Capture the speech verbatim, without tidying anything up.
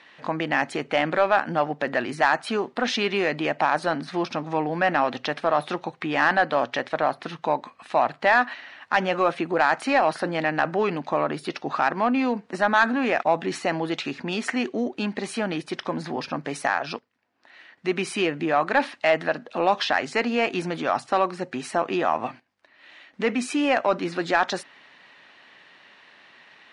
kombinacije tembrova, novu pedalizaciju, proširio je dijapazon zvučnog volumena od četvorostrukog pijana do četvorostrukog fortea, a njegova figuracija, oslonjena na bujnu kolorističku harmoniju, zamagljuje obrise muzičkih misli u impresionističkom zvučnom pejsažu. Debussyjev biograf Edward Lockscheiser je između ostalog zapisao i ovo. Debussy je od izvođača